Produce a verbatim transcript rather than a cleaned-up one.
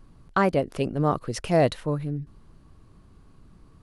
I don't think the Marquis cared for him.